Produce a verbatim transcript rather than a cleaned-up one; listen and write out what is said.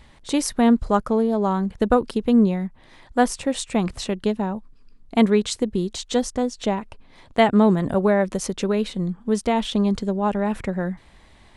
She swam pluckily along, the boat keeping near, lest her strength should give out, and reached the beach just as Jack, that moment aware of the situation, was dashing into the water after her.